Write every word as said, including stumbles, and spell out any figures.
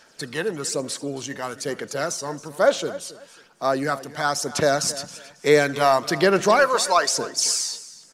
To get into some schools, you got to take a test. Some professions, uh, you have to pass a test, and uh, to get a driver's license.